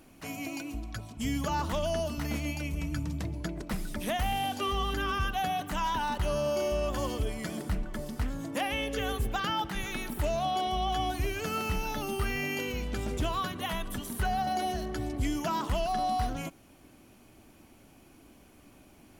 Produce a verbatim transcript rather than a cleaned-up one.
You are holy. Heaven and earth adore you. Angels bow before you. We join them to say you are holy.